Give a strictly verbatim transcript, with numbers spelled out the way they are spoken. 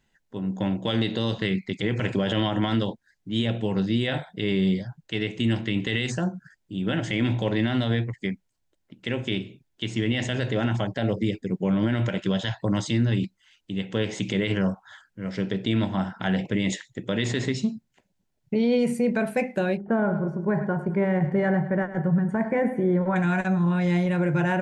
con, con cuál de todos te, te querés para que vayamos armando día por día eh, qué destinos te interesan. Y bueno, seguimos coordinando a ver, porque creo que, que si venías a Salta te van a faltar los días, pero por lo menos para que vayas conociendo y, y después, si querés, lo, lo repetimos a, a la experiencia. ¿Te parece, Ceci? Sí, sí, perfecto, Víctor, por supuesto. Así que estoy a la espera de tus mensajes y bueno, ahora me voy a ir a preparar